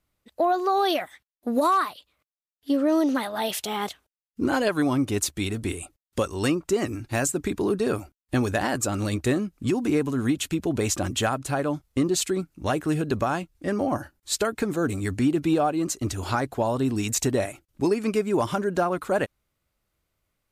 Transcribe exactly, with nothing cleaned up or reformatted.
or a lawyer. Why? You ruined my life, Dad. Not everyone gets B two B, but LinkedIn has the people who do. And with ads on LinkedIn, you'll be able to reach people based on job title, industry, likelihood to buy, and more. Start converting your B two B audience into high-quality leads today. We'll even give you a one hundred dollars credit.